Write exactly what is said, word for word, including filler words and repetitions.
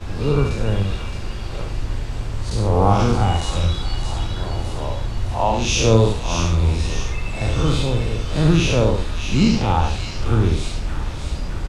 All shows are amazing. Every show, every show, she has three.